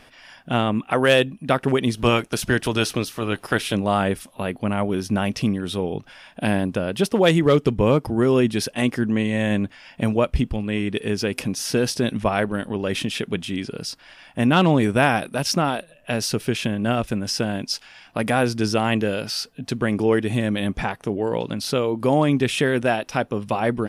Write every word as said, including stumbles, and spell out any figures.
Um, I read Doctor Whitney's book, The Spiritual Disciplines for the Christian Life, like when I was nineteen years old. And uh, just the way he wrote the book really just anchored me in, and what people need is a consistent, vibrant relationship with Jesus. And not only that, that's not as sufficient enough in the sense, like God has designed us to bring glory to him and impact the world. And so going to share that type of vibrant